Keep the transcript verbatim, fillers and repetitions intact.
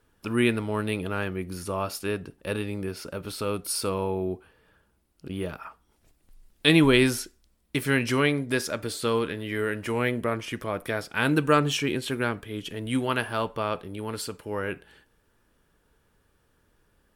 three in the morning and I am exhausted editing this episode, so yeah. Anyways, if you're enjoying this episode and you're enjoying Brown History Podcast and the Brown History Instagram page and you want to help out and you want to support it,